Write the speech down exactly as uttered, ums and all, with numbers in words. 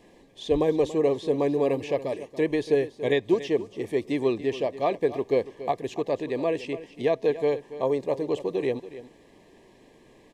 să mai măsurăm, să mai numărăm șacali. Trebuie să reducem efectivul de șacali, pentru că a crescut atât de mare și iată că au intrat în gospodărie.